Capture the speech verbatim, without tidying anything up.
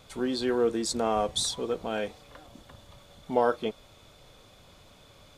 Re-zero these knobs so that my marking